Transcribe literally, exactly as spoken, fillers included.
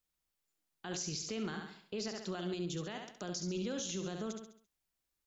El sistema és actualment jugat pels millors jugadors